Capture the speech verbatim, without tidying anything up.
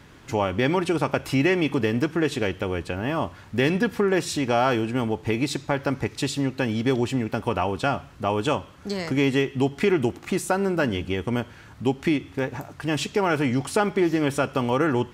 좋아요. 메모리 쪽에서 아까 디램이 있고 낸드 플래시가 있다고 했잖아요. 낸드 플래시가 요즘에 뭐 백이십팔 단, 백칠십육 단, 이백오십육 단 그거 나오자, 나오죠? 예. 그게 이제 높이를 높이 쌓는다는 얘기예요. 그러면 높이, 그냥 쉽게 말해서 육십삼 빌딩을 쌓던 거를